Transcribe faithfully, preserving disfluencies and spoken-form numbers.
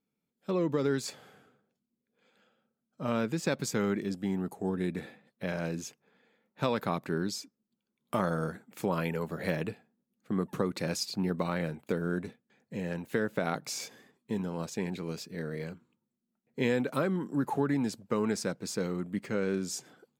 Hello, brothers. Uh, this episode is being recorded as helicopters are flying overhead from a protest nearby on third and Fairfax in the Los Angeles area. And I'm recording this bonus episode because